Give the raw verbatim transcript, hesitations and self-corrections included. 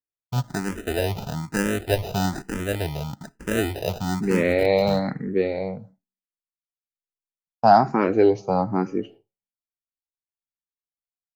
Bien, bien. Estaba fácil, estaba fácil.